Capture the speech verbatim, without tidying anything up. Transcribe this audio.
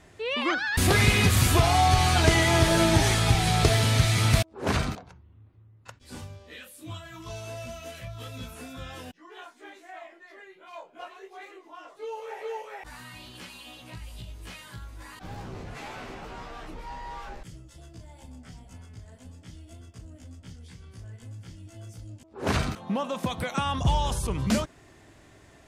Yeah. Free falling. It's my way, but it's not. You got straight hand. No, nothing waiting. Do it. Do it. Motherfucker, I'm awesome. No